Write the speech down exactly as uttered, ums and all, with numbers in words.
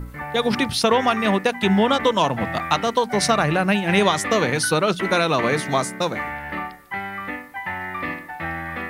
या गोष्टी सर्वमान्य होत्या, किंबहुना तो नॉर्म होता. आता तो तसा राहिला नाही आणि हे वास्तव आहे, हे सरळ स्वीकारायला हवं, हे वास्तव आहे.